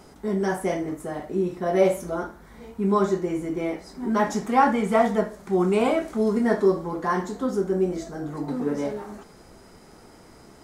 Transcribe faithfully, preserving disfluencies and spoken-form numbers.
една седмица и харесва и може да изяде. Значи трябва да изяжда поне половината от бурканчето, за да минеш на друго пюре.